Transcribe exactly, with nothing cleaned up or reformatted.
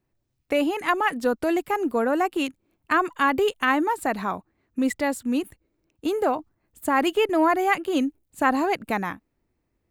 ᱛᱮᱦᱮᱧ ᱟᱢᱟᱜ ᱡᱚᱛᱚ ᱞᱮᱠᱟᱱ ᱜᱚᱲᱚ ᱞᱟᱹᱜᱤᱫ ᱟᱢ ᱟᱹᱰᱤ ᱟᱭᱢᱟ ᱥᱟᱨᱦᱟᱣ, ᱢᱤᱥᱴᱟᱨ ᱥᱢᱤᱛᱷ ᱾ ᱤᱧ ᱫᱚ ᱥᱟᱹᱨᱤᱜᱮ ᱱᱚᱶᱟ ᱨᱮᱭᱟᱜ ᱜᱤᱧ ᱥᱟᱨᱦᱟᱣᱮᱫ ᱠᱟᱱᱟ ᱾